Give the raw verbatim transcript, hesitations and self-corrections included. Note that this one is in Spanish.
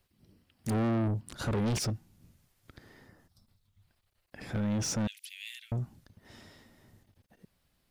Uh, Harry Nilsson. Harry Nilsson el primero.